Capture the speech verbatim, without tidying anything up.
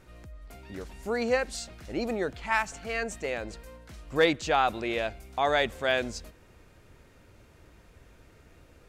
your free hips, and even your cast handstands. Great job, Leah. All right, friends.